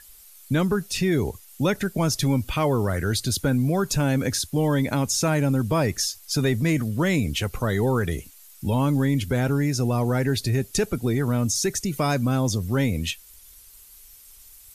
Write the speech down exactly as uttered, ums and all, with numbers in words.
Number two, Lectric wants to empower riders to spend more time exploring outside on their bikes, so they've made range a priority. Long-range batteries allow riders to hit typically around sixty-five miles of range,